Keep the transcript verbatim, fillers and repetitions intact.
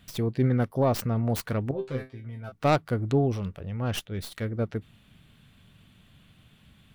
Вот именно классно мозг работает, именно так, как должен, понимаешь? То есть, когда ты